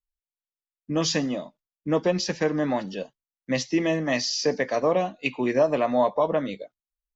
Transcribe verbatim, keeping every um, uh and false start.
No senyor, no pense fer-me monja; m'estime més ser pecadora i cuidar de la meua pobra amiga.